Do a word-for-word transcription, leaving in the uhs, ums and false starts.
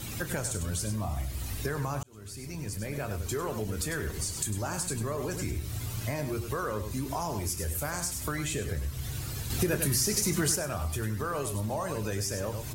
their customers in mind. Their modular seating is made out of durable materials to last and grow with you. And with Burrow, you always get fast, free shipping. Get up to sixty percent off during Burrow's Memorial Day sale